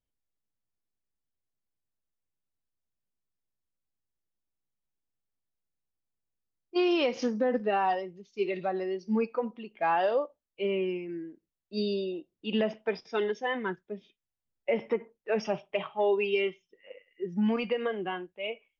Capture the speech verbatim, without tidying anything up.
Sí, eso es verdad. Es decir, el ballet es muy complicado em, y, y las personas además, pues, este, o sea, este hobby es, es muy demandante